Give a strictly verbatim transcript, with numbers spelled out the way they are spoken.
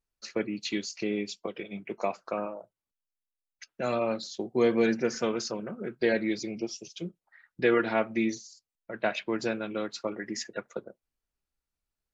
for each use case pertaining to Kafka. Uh, so whoever is the service owner, if they are using the system, they would have these uh, dashboards and alerts already set up for them.